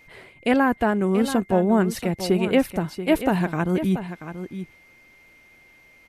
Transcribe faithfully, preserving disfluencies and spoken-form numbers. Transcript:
eller at der er noget, eller som borgeren noget, skal, som tjekke borgeren efter, skal tjekke efter at have rettet i.